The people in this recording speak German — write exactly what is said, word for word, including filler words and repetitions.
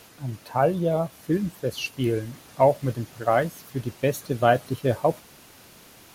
Antalya Filmfestspielen auch mit dem Preis für die beste weibliche Haupt